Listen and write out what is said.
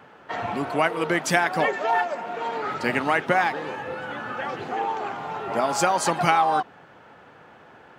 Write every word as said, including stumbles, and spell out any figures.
Luke White with a big tackle. Taken right back. Dalzell some power.